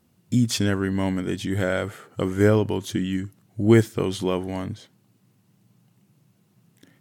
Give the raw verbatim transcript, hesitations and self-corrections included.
each and every moment that you have available to you with those loved ones.